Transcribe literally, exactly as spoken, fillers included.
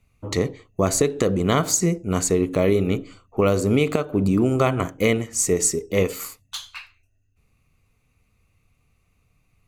wa sekta binafsi na serikalini hulazimika kujiunga na N S S F.